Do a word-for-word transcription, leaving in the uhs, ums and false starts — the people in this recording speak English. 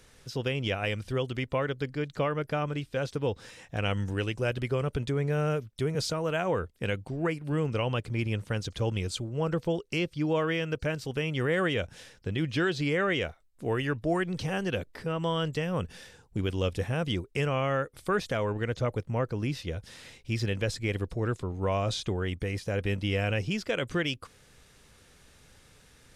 Pennsylvania. I am thrilled to be part of the Good Karma Comedy Festival, and I'm really glad to be going up and doing a doing a solid hour in a great room that all my comedian friends have told me it's wonderful. If you are in the Pennsylvania area, the New Jersey area, or you're bored in Canada, come on down. We would love to have you. In our first hour, we're going to talk with Mark Alicia. He's an investigative reporter for Raw Story based out of Indiana. He's got a pretty